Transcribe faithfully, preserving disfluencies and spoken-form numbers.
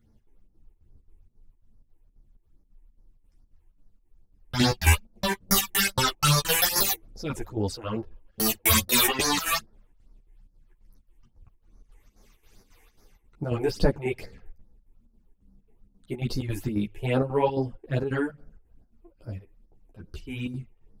So that's a cool sound. Now in this technique, you need to use the piano roll editor, the P